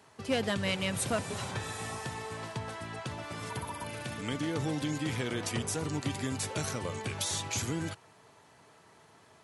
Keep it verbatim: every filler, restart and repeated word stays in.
ერთი ადამიანია მსხვერპლი. მედია ჰოლდინგი ჰერეთი წარმოგიდგენთ ახალ ამბებს. ჩვენ